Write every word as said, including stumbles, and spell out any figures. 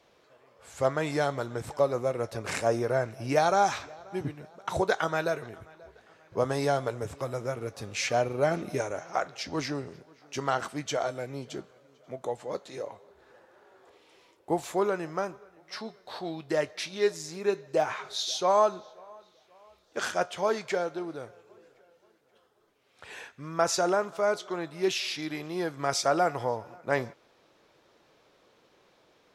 فمن یعمل مثقال ذره خیرا یره، میبینه خود عمله رو میبینه، و من یعمل مثقال ذره شرا یره، هر چی باشه، چه مخفی چه علنی چه مکافاتی ها. گفت فلانی من چو کودکی زیر ده سال یه خطایی کرده بودم. مثلا فرض کنید یه شیرینی، مثلا ها، نه